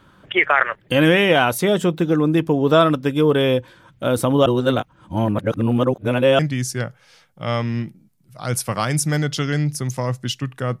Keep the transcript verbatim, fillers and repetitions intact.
முக்கிய காரணம். எனவே அசையா சொத்துக்கள் வந்து இப்போ உதாரணத்துக்கு ஒரு சமுதாய Ähm, als Vereinsmanagerin zum VfB Stuttgart